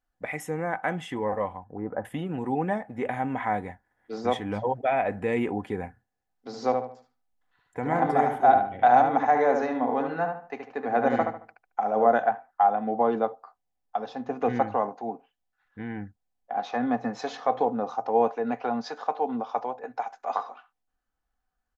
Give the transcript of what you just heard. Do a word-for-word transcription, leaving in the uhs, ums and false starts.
بحس ان انا امشي وراها ويبقى في مرونة، دي اهم حاجة. مش اللي بالظبط. هو بقى اتضايق وكده. بالظبط. تمام أهم زي الفل. أ- أهم حاجة زي ما قلنا تكتب امم. هدفك على ورقة على موبايلك علشان تفضل فاكره امم. على طول، امم. عشان ما تنساش خطوة من الخطوات، لأنك لو نسيت خطوة من الخطوات أنت هتتأخر.